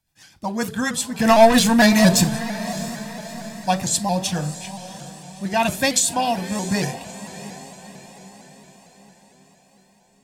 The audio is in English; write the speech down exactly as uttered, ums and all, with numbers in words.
But with groups, we can always remain intimate, like a small church. We got to think small to grow big.